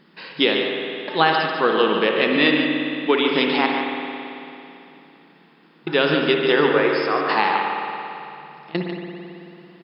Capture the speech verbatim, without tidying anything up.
Yeah, it lasted for a little bit, and then what do you think happened? He doesn't get their way somehow. And